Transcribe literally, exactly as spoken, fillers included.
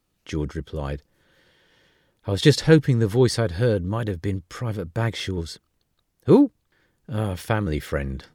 George replied. "I was just hoping the voice I'd heard might have been Private Bagshaw's." "Who?" "A family friend.